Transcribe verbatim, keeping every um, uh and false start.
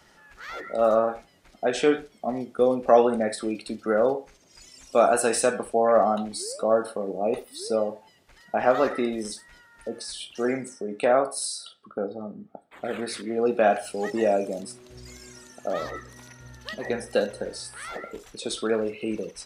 Uh, I should. I'm going probably next week to grill, but as I said before, I'm scarred for life, so I have like these extreme freakouts because um, I have this really bad phobia against uh, against dentists. I just really hate it.